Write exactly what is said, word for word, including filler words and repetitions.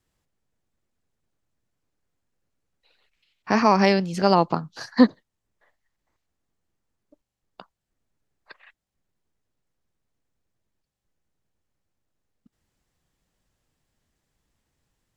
还好还有你这个老板。